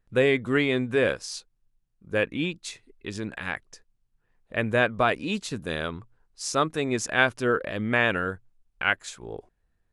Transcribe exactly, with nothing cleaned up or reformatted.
They agree in this, that each is an act, and that by each of them something is after a manner actual.